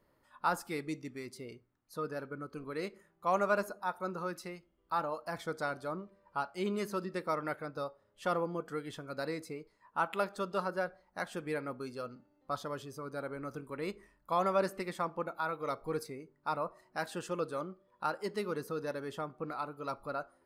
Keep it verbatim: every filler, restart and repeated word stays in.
আজকে বৃদ্ধি পেয়েছে। সৌদি আরবে নতুন করে করোনা ভাইরাস আক্রান্ত হয়েছে আরও একশো চার জন। আর এই নিয়ে সৌদিতে করোনা আক্রান্ত সর্বমোট রোগীর সংখ্যা দাঁড়িয়েছে আট লাখ চোদ্দো হাজার একশো বিরানব্বই জন। পাশাপাশি সৌদি আরবে নতুন করে করোনা ভাইরাস থেকে সম্পূর্ণ আরোগ্য লাভ করেছে আরও একশো ষোলো জন। আর এতে করে সৌদি আরবে সম্পূর্ণ আরোগ্য লাভ করা